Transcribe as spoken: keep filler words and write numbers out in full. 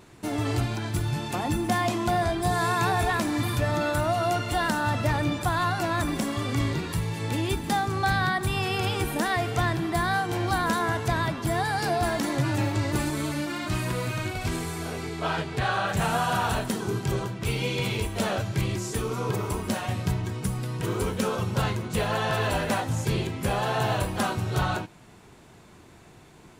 Pandai mengarang soka dan pantun, hitam manis hai pandanglah tak jenuh. Bandara duduk di tepi sungai, duduk menjerat si ketam.